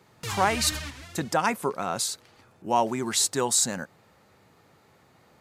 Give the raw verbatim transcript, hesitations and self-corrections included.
Christ to die for us while we were still sinners.